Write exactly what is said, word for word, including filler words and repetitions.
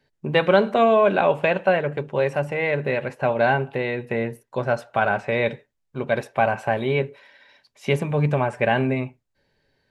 De pronto la oferta de lo que puedes hacer, de restaurantes, de cosas para hacer, lugares para salir, sí es un poquito más grande.